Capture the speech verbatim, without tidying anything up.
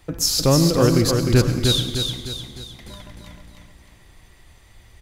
Stunned, or at least didn't.